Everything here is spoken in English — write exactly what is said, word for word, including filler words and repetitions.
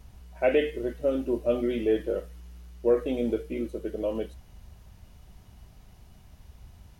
Hadik returned to Hungary later, working in the fields of economics.